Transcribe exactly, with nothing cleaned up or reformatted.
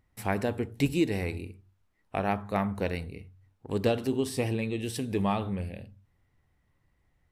فائدہ پہ ٹکی رہے گی اور آپ کام کریں گے، وہ درد کو سہ لیں گے جو صرف دماغ میں ہے۔